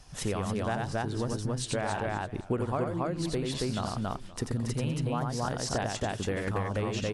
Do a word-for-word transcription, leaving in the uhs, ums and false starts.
Theon's vast as was strategy would hardly be spacious enough to contain life-size statues for their accommodation.